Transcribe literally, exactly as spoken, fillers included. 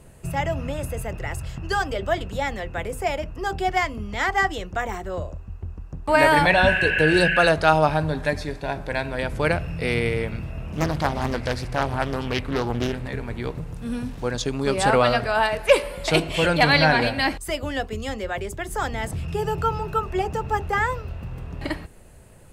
Pasaron meses atrás, donde el boliviano, al parecer, no queda nada bien parado. La primera vez te, te vi de espalda, estabas bajando el taxi, yo estaba esperando allá afuera. Eh, yo no estaba bajando el taxi, estaba bajando un vehículo con vidrios negros, ¿me equivoco? Uh-huh. Bueno, soy muy Cuidado observador. Con lo que vas a decir. Son, fueron ya me lo imagino. Según la opinión de varias personas, quedó como un completo patán.